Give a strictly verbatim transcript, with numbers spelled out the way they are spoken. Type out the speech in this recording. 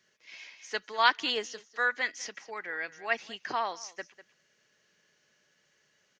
Zablocki is a fervent supporter of what he calls the